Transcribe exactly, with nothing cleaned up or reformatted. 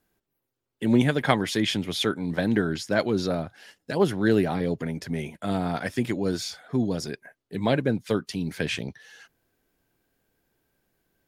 and when you have the conversations with certain vendors, that was uh, that was really eye opening to me. Uh, I think it was who was it? It might have been thirteen Fishing.